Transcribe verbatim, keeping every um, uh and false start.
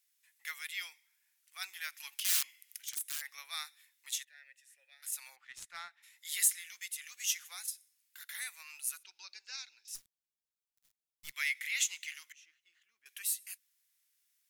говорил Евангелие от Луки, шестая глава, мы читаем эти слова самого Христа. «Если любите любящих вас, какая вам за то благодарность? Ибо и грешники, любящих их, любят». То есть это